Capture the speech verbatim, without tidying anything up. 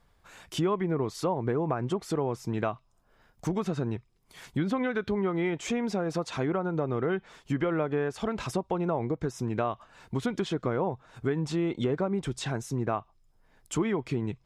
기업인으로서 매우 만족스러웠습니다. 구구사사님, 윤석열 대통령이 취임사에서 자유라는 단어를 유별나게 서른다섯 번이나 언급했습니다. 무슨 뜻일까요? 왠지 예감이 좋지 않습니다. 조이오케이님,